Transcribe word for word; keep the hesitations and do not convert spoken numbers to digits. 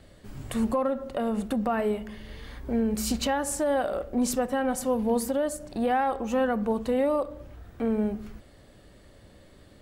В город в Дубае. Сейчас, несмотря на свой возраст, я уже работаю